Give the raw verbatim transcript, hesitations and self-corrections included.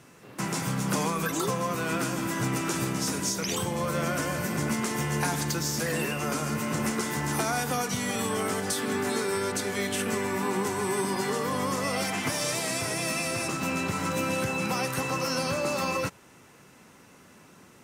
On the corner, since a quarter after seven, I thought you were too good to be true. And then my cup of love